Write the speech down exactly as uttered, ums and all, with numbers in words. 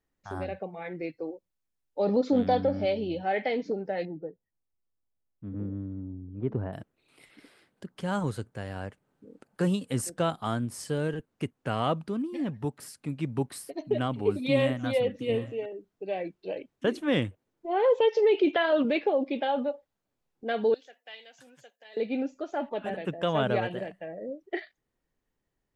तो मेरा हाँ। कमांड दे तो। और वो सुनता तो है ही, हम्म। हर टाइम सुनता है गूगल। हम्म, ये तो है। तो क्या हो सकता है यार? कहीं इसका सोचो। आंसर किताब तो नहीं है, बुक्स? क्योंकि बुक्स ना बोलती हैं यस ना यस सुनती यस हैं। Yes, right right. सच में? हाँ सच में, किताब देखो, किताब ना बोल सकता है ना सुन सकता है, लेकिन उसको सब पता मैंने रहता है, तुक्का सब मारा याद पता है। रहता है।